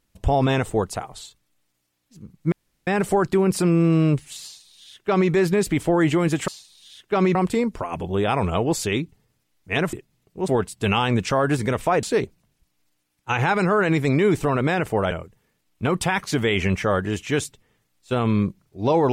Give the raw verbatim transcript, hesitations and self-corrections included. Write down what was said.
Paul Manafort's house. Manafort doing some scummy business before he joins the Trump, scummy Trump team? Probably. I don't know. We'll see. Manafort's denying the charges and going to fight. See. I haven't heard anything new thrown at Manafort, I know. No tax evasion charges, just some lower